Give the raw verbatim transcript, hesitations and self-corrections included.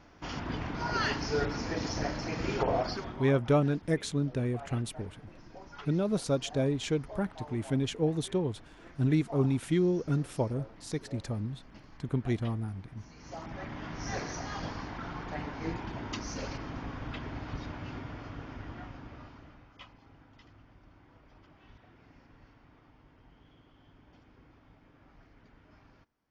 We have done an excellent day of transporting. Another such day should practically finish all the stores and leave only fuel and fodder, sixty tons, to complete our landing.